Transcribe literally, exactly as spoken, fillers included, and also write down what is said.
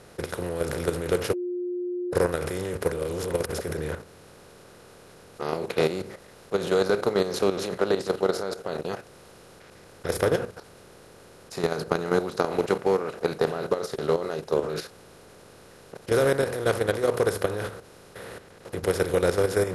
como el del dos mil ocho, Ronaldinho, y por los jugadores que tenía. Ah, ok. Pues yo desde el comienzo siempre le hice fuerza a España. ¿A España? Sí, a España me gustaba mucho por el tema del Barcelona y todo eso. Yo también en la final iba por España. Y pues el golazo ese